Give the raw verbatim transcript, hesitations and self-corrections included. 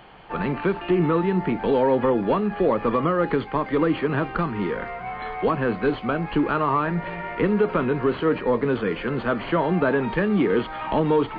fifty million people, or over one-fourth of America's population, have come here. What has this meant to Anaheim? Independent research organizations have shown that in ten years, almost